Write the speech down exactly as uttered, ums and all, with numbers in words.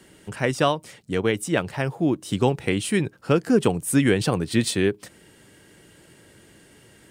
开销，也为寄养看护提供培训和各种资源上的支持。